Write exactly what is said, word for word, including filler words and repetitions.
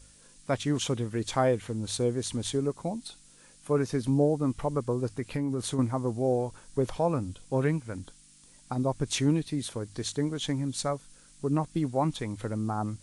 that you should have retired from the service, Monsieur le Comte, for it is more than probable that the king will soon have a war with Holland or England, and opportunities for distinguishing himself would not be wanting for a man